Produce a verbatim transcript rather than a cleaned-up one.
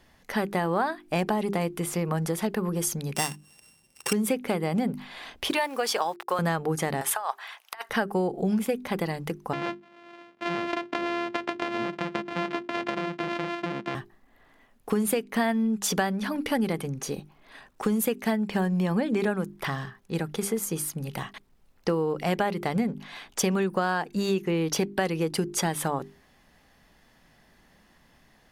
카다와 에바르다의 뜻을 먼저 살펴보겠습니다. 분색하다는 필요한 것이 없거나 모자라서 딱하고 옹색하다라는 뜻과 군색한 집안 형편이라든지 군색한 변명을 늘어놓다 이렇게 쓸 수 있습니다. 또 에바르다는 재물과 이익을 재빠르게 쫓아서